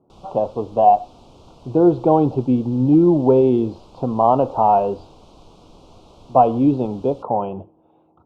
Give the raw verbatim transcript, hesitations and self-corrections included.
was that there's going to be new ways to monetize by using Bitcoin.